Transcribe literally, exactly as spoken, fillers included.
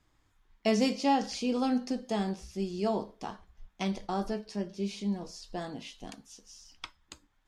As a child, she learned to dance the jota and other traditional Spanish dances.